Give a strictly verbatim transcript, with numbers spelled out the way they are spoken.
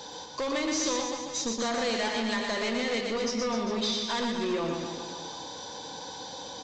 Comenzó su carrera en la academia de West Bromwich Albion.